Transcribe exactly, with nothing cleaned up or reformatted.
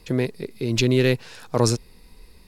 Všemi inženýry rozet